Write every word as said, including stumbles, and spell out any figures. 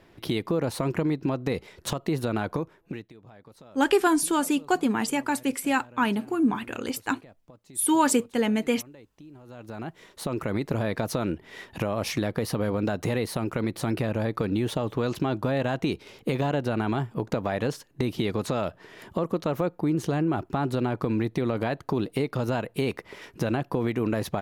देखिएको र संक्रमित मध्ये छत्तीस जनाको मृत्यु भएको छ. Lakifans suosii kotimaisia kasviksia aina kuin mahdollista. Suosittelemme test तीन हजार जना संक्रमित रहेका छन् र अस्ट्रेलियाकै सबैभन्दा धेरै संक्रमित संख्या रहेको न्यू साउथ वेल्समा गए राति एघार जनामा उक्त भाइरस देखिएको छ. अर्कोतर्फ क्वीन्सल्यान्डमा पाँच जनाको मृत्यु लगायत कुल एक हजार एक जना कोभिड उन्नाइस